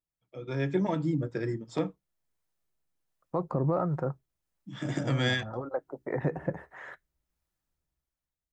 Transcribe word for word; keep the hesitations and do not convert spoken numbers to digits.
ده هي كلمة قديمة تقريبا صح؟ فكر بقى انت. آه، ما- هقول لك.